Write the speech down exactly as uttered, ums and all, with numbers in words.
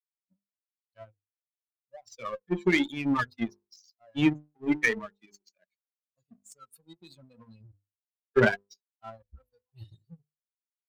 Got it. Yeah, so officially Ian Martizes. Ian Felipe Martizes, actually. Okay, so Felipe is your middle name. Correct. All right, perfect.